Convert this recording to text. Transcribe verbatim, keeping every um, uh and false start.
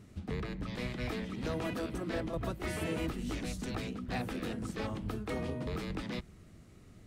You know I don't remember, but they say we used to be Africans long ago.